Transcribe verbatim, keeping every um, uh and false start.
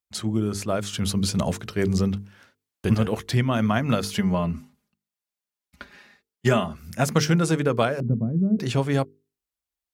Zuge des Livestreams so ein bisschen aufgetreten sind. Und halt auch Thema in meinem Livestream waren. Ja, erstmal schön, dass ihr wieder bei, dabei seid. Ich hoffe, ihr habt